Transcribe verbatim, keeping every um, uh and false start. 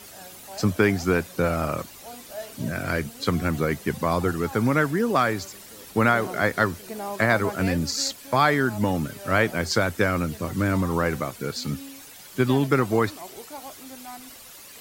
some things that uh, I sometimes I get bothered with. And when I realized, when I, I, I, I had an inspired moment, right? I sat down and thought, man, I'm going to write about this, and did a little bit of voice